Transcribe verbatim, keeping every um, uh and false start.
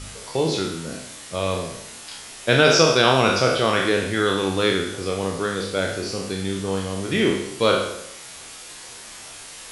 closer than that. Um, and that's something I want to touch on again here a little later, because I want to bring us back to something new going on with you. But